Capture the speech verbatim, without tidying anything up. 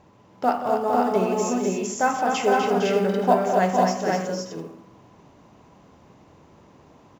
But on normal days, staff are trained to handle the pork slices too.